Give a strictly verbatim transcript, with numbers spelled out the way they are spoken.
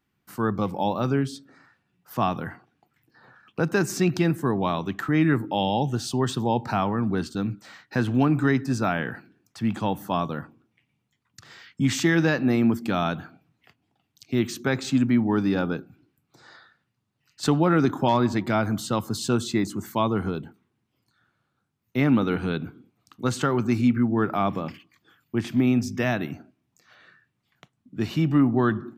for above all others, Father. Let that sink in for a while. The creator of all, the source of all power and wisdom, has one great desire, to be called Father. You share that name with God. He expects you to be worthy of it. So what are the qualities that God himself associates with fatherhood and motherhood? Let's start with the Hebrew word Abba, which means daddy. The Hebrew word